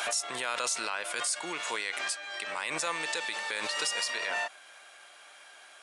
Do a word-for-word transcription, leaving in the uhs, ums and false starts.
Im letzten Jahr das Live at School Projekt, gemeinsam mit der Big Band des S W R.